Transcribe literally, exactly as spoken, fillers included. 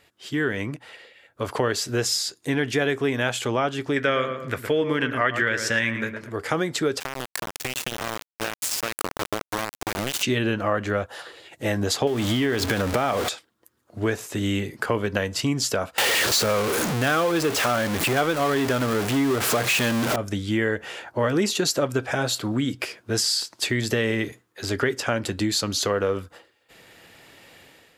hearing. Of course, this energetically and astrologically, though, the full moon in Ardra is saying that we're coming to a time of completion of that cycle initiated in Ardra, and this whole year has been about with the COVID nineteen stuff. So now is a time, if you haven't already done a review, reflection of the year, or at least just of the past week, this Tuesday is a great time to do some sort of